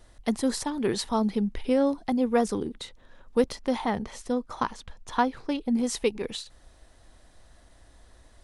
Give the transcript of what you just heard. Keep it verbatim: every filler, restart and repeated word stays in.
and so Saunders found him pale and irresolute, with the hand still clasped tightly in his fingers.